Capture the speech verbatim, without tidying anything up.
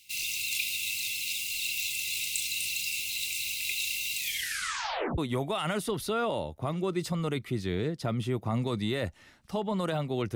요거 안 할 수 없어요. 광고 뒤 첫 노래 퀴즈. 잠시 후 광고 뒤에 터보 노래 한 곡을